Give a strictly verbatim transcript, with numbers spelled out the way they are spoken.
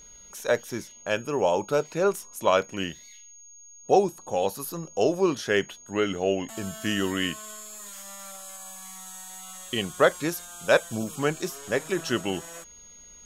x-axis and the router tilts slightly. Both causes an oval-shaped drill hole in theory. In practice, that movement is negligible.